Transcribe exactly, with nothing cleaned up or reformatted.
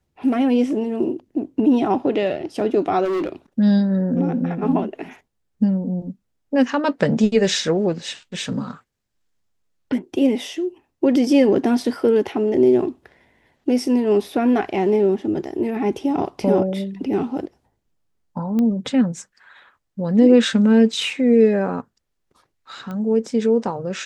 蛮有意思的那种民谣或者小酒吧的那种，嗯蛮还蛮好的。嗯嗯，那他们本地的食物是什么啊？本地的食物，我只记得我当时喝了他们的那种类似那种酸奶呀那种什么的，那种还挺好，挺好吃，哦挺好喝的。哦，这样子。我那个对，什么去韩国济州岛的